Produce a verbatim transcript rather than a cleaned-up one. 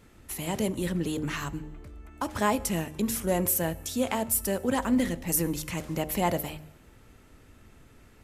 Pferde in ihrem Leben haben. Ob Reiter, Influencer, Tierärzte oder andere Persönlichkeiten der Pferdewelt.